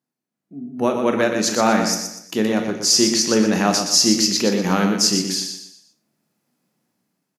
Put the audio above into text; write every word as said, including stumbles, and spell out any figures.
What, what about this guy? He's getting up at six, leaving the house at six, he's getting home at six.